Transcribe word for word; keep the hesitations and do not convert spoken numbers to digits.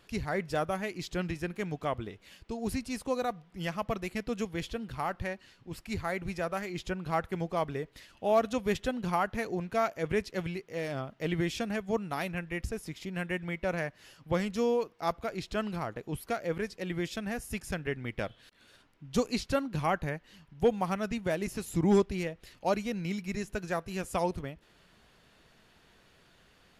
की हाइट ज़्यादा है ईस्टर्न रीजन के मुकाबले। तो उसी चीज़ को अगर आप यहाँ पर देखें तो जो वेस्टर्न घाट है उसकी हाइट भी ज़्यादा है ईस्टर्न घाट के मुकाबले, और जो वेस्टर्न घाट है उनका एवरेज एलिवेशन है वो नौ सौ से सोलह सौ मीटर है, वहीं जो आपका ईस्टर्न घाट है उसका एवरेज एलिवेशन है छह सौ मीटर। जो ईस्टर्न घाट है वो महानदी वैली से शुरू होती है और ये नीलगिरीज तक जाती है साउथ में,